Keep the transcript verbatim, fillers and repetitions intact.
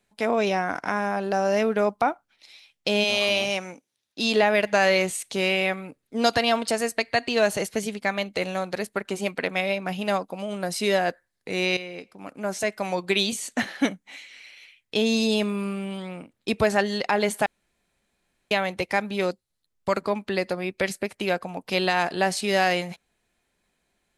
que voy a, al lado de Europa. Ajá. em, y la verdad es que mm, no tenía muchas expectativas específicamente en Londres porque siempre me había imaginado como una ciudad, eh, como, no sé, como gris. Y, mm, y pues al, al estar, obviamente cambió por completo mi perspectiva, como que la, la ciudad en